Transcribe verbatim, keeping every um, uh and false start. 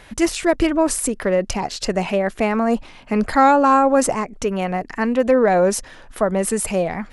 disreputable secret attached to the Hare family, and Carlyle was acting in it under the rose for Missus Hare.